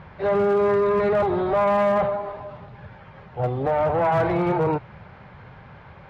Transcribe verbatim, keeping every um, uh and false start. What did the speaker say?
من الله والله عليم